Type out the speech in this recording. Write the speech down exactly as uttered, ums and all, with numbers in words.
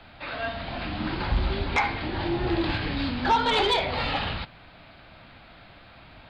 Kommer inn!